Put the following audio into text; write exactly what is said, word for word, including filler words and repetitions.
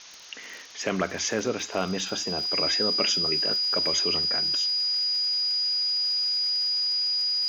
Sembla que Cèsar estava més fascinat per la seva personalitat que pels seus encants.